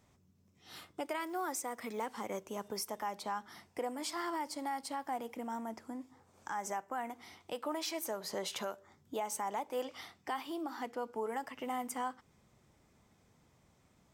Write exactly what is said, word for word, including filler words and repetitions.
मित्रांनो, असा घडला भारत या पुस्तकाच्या क्रमशः वाचनाच्या कार्यक्रमामधून आज आपण एकोणीसशे चौसष्ट या सालातील काही महत्त्वपूर्ण घटनांचा